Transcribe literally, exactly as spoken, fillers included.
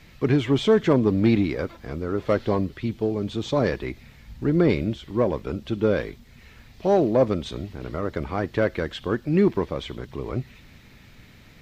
But his research on the media and their effect on people and society remains relevant today. Paul Levinson, an American high-tech expert, knew Professor McLuhan.